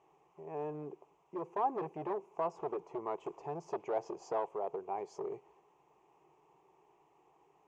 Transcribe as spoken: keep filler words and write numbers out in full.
And you'll find that if you don't fuss with it too much, it tends to dress itself rather nicely.